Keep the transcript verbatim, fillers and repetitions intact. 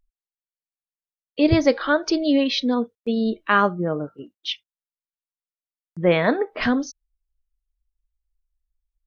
It is a continuation of the alveolar ridge. Then comes